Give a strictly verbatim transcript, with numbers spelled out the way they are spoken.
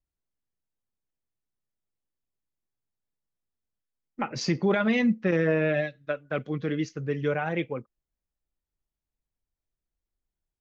Ma sicuramente da- dal punto di vista degli orari, qualcosa